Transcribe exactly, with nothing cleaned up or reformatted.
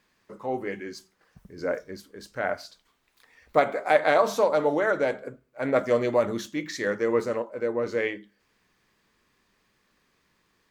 COVID is is uh, is, is past. But I, I also am aware that I'm not the only one who speaks here. There was an there was a